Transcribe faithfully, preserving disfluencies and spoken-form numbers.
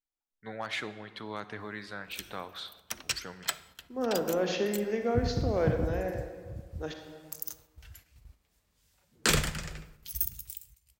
não achou muito aterrorizante e tal, o filme? Mano, eu achei legal a história, né?